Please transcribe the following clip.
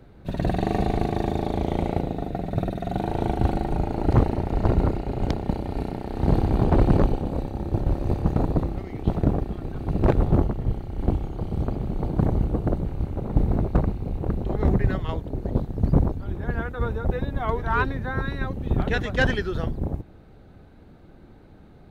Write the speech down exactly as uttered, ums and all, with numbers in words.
क्या थी क्या थी ली तू साम